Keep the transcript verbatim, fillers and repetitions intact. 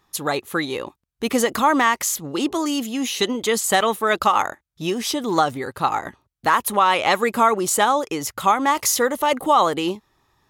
it's right for you. Because at CarMax, we believe you shouldn't just settle for a car. You should love your car. That's why every car we sell is CarMax certified quality